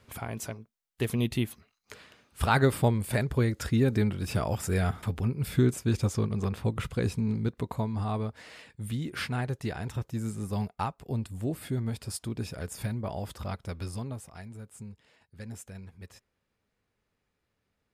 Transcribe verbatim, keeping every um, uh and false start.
Vereinsheim, definitiv. Frage vom Fanprojekt Trier, dem du dich ja auch sehr verbunden fühlst, wie ich das so in unseren Vorgesprächen mitbekommen habe. Wie schneidet die Eintracht diese Saison ab und wofür möchtest du dich als Fanbeauftragter besonders einsetzen, wenn es denn mit